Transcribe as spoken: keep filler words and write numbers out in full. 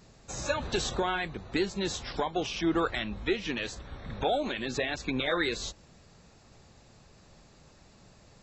Self-described business troubleshooter and visionist, Bowman is asking area